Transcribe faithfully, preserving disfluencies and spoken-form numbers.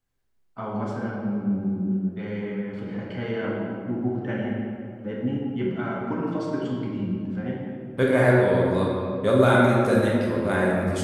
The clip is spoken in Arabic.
او مثلا آه، في الحكايه وجوه تانية، فاهمني؟ يبقى كل فصل بصوت جديد، فاهم؟ فكرة حلوة والله. يلا يا عم نبدأ نحكي، والله عادي مفيش